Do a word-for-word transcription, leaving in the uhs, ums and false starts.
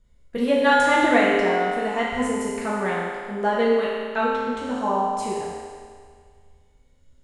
But he had not time to write it down, for the head peasants had come round, and Levin went out into the hall to them.